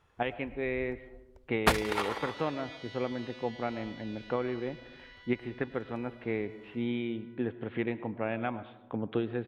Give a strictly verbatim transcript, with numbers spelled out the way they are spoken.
Hay gente que, o personas que solamente compran en, en Mercado Libre, y existen personas que sí les prefieren comprar en Amazon. Como tú dices,